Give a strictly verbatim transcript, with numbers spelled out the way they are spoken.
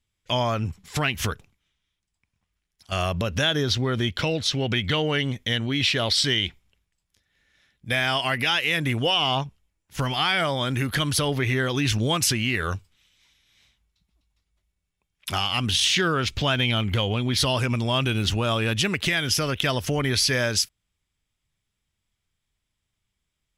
on Frankfurt. Uh, but that is where the Colts will be going, and we shall see. Now, our guy Andy Waugh from Ireland, who comes over here at least once a year, uh, I'm sure is planning on going. We saw him in London as well. Yeah, Jim McCann in Southern California says